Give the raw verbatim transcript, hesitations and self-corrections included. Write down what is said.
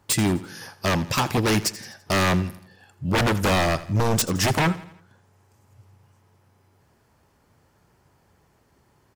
to um, populate um, one of the moons of Jupiter.